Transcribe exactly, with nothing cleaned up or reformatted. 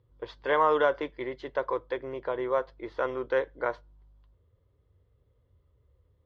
Extremaduratik iritsitako teknikari bat izan dute gazteek.